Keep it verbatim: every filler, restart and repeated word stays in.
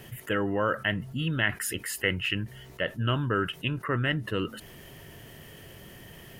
if there were an Emacs extension that numbered incremental